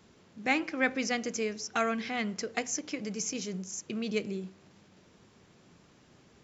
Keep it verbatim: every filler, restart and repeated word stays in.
Bank representatives are on hand to execute the decisions immediately.